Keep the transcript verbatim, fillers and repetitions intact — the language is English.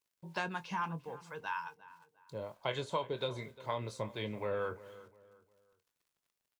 them accountable for that. Yeah, I just hope it doesn't come to something where